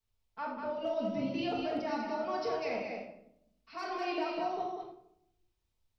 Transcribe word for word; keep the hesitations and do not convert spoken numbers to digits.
अब दोनों दिल्ली और पंजाब दोनों जगह हर महिला को